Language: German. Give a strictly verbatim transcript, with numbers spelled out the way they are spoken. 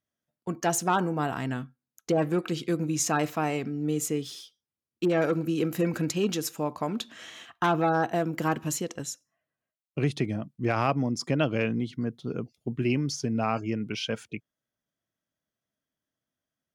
Und das war nun mal einer, der wirklich irgendwie Sci-Fi-mäßig eher irgendwie im Film Contagious vorkommt, aber, ähm, grade passiert ist. Richtig, ja. Wir haben uns generell nicht mit, äh, Problemszenarien beschäftigt.